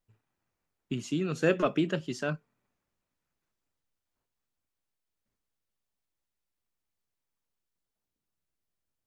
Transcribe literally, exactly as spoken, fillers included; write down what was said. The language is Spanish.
Y sí, no sé, papitas quizás.